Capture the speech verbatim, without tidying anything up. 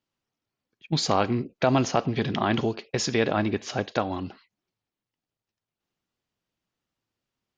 Ich muss sagen, damals hatten wir den Eindruck, es werde einige Zeit dauern.